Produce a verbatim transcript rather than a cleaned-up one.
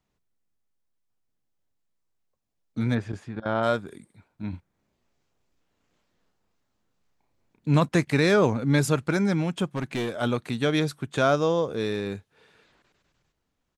Necesidad. mm, No te creo, me sorprende mucho porque a lo que yo había escuchado, eh,